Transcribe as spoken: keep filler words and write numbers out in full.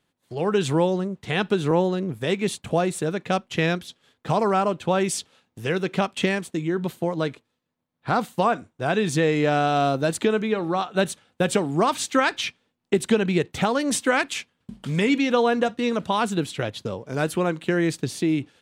Florida's rolling. Tampa's rolling. Vegas twice. They're the Cup champs. Colorado twice. They're the Cup champs the year before. Like, have fun. That is a uh, that's going to be a rough. That's that's a rough stretch. It's going to be a telling stretch. Maybe it'll end up being a positive stretch though, and that's what I'm curious to see